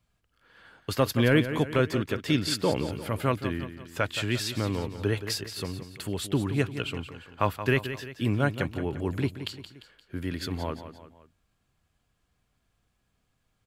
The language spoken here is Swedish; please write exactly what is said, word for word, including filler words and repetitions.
Och stadsmiljöer är kopplade till olika tillstånd. Framförallt är det thatcherismen och Brexit som två storheter som har haft direkt inverkan på vår blick. Hur vi liksom har